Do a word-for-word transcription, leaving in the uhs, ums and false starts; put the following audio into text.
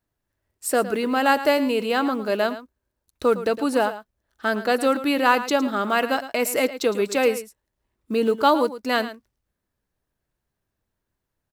सबरीमाला ते नेरियामंगलम, थोडुपुझा हांकां जोडपी राज्य म्हामार्ग एसएच चवेचाळीस, मेलुकावूंतल्यान